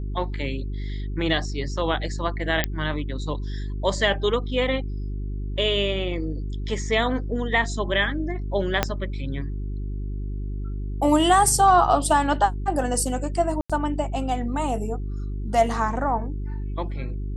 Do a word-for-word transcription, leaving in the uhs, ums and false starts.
Ok, mira, sí, eso va, eso va a quedar maravilloso. O sea, ¿tú lo quieres eh, que sea un, un lazo grande o un lazo pequeño? Un lazo, o sea, no tan grande, sino que quede justamente en el medio del jarrón. Ok,